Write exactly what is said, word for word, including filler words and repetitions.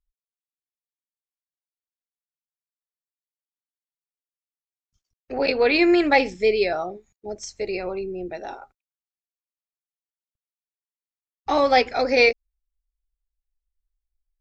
Wait, what do you mean by video? What's video? What do you mean by that? Oh, like, okay.